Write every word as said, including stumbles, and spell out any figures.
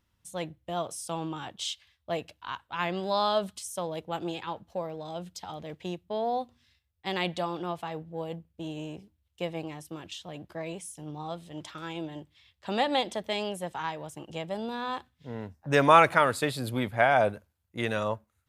It's like built so much. Like, I, I'm loved, so like let me outpour love to other people. And I don't know if I would be giving as much like grace and love and time and commitment to things if I wasn't given that. Mm. The amount of conversations we've had, you know,